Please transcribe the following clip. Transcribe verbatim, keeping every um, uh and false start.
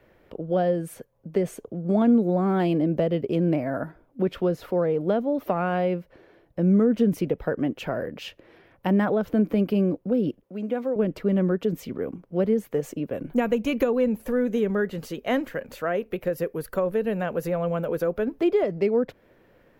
was this one line embedded in there, which was for a level five emergency department charge. And that left them thinking, wait, we never went to an emergency room. What is this even? Now, they did go in through the emergency entrance, right? Because it was COVID and that was the only one that was open? They did. They were... T-